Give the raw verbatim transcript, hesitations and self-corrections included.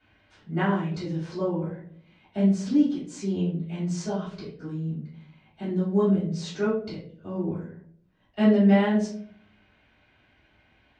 nigh to the floor, and sleek it seemed, and soft it gleamed, and the woman stroked it o'er, and the man's